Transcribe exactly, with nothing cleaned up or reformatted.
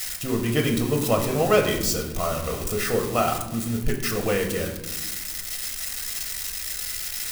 You are beginning to look like it already, said Pyro with a short laugh, moving the picture away again.